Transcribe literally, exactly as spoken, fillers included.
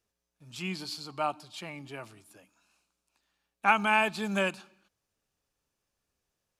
And Jesus is about to change everything. I imagine that